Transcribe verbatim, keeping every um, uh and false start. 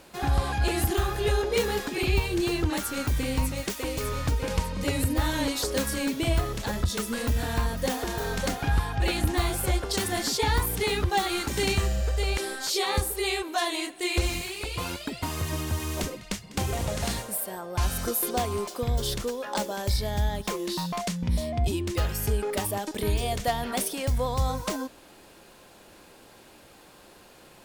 Из рук любимых принимай цветы. Ты знаешь, что тебе от жизни надо. Признайся честно, счастлива ли ты? Счастлива ли ты? За ласку свою кошку обожаешь, и песика за преданность его.